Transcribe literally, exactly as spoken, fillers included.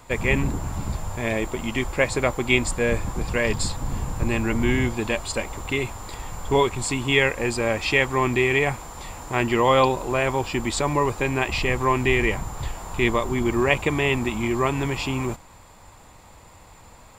in, uh, but you do press it up against the, the threads and then remove the dipstick. Okay, so what we can see here is a chevroned area, and your oil level should be somewhere within that chevroned area. Okay, but we would recommend that you run the machine with